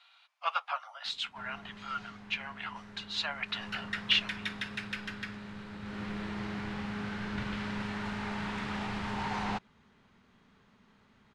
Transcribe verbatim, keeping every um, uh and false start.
Other panellists were Andy Burnham, Jeremy Hunt, Sarah Taylor and Shelley.